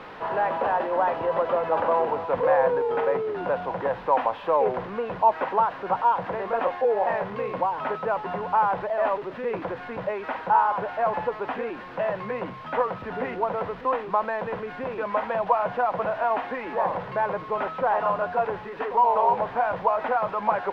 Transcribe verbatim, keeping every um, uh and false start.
Black Scallywag was on the phone with some mad living baby. Special guest on my show. It's me, off the block to the ox, named Metaphor. And me, wow. The W I, the L, the D, the C H I, the L to the D. And me, Percy P, one of the three. My man Emmy D, and my man Wild Child from the L P. Yeah. Mad Lib's on the track, and on the gutters D J Roll. So I'ma pass Wild Child the microphone.